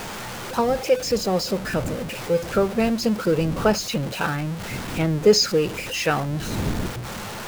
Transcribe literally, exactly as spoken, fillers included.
Politics is also covered, with programs including Question Time and This Week shown.